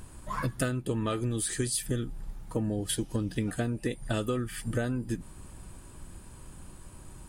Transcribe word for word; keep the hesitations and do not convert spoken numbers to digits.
Tanto Magnus Hirschfeld como su contrincante Adolf Brand